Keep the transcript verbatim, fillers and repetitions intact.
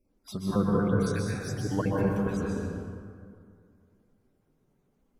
Some murderers sentenced to life in prison.